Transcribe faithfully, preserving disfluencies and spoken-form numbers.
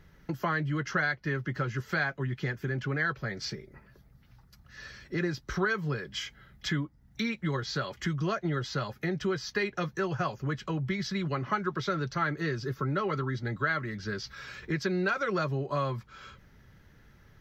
find you attractive because you're fat or you can't fit into an airplane seat. It is privilege to eat yourself, to glutton yourself into a state of ill health, which obesity one hundred percent of the time is, if for no other reason than gravity exists. It's another level of